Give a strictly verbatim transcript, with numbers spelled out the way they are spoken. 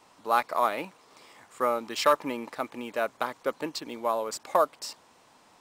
black eye from the sharpening company that backed up into me while I was parked